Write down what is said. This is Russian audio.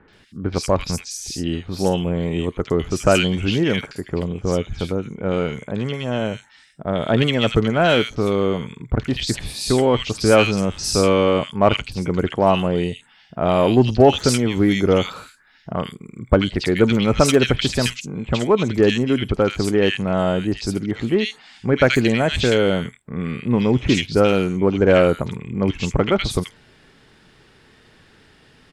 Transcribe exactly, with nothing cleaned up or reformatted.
безопасность и взломы, и вот такой социальный инжиниринг, как его называют, да, они меня, они мне напоминают практически все, что связано с маркетингом, рекламой, лутбоксами в играх, политикой. Да, блин, на самом деле почти всем, чем угодно, где одни люди пытаются влиять на действия других людей, мы так или иначе, ну, научились, да, благодаря там научному прогрессу,